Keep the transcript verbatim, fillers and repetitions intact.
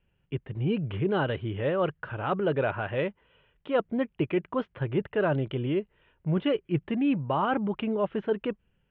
इतनी घिन आ रही है और खराब लग रहा है कि अपने टिकट को स्थगित कराने के लिए मुझे इतनी बार बुकिंग ऑफ़िसर के